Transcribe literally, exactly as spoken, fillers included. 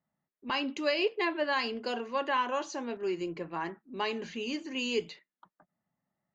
Mae'n dweud na fydda i'n gorfod aros am y flwyddyn gyfan, mae'n rhy ddrud.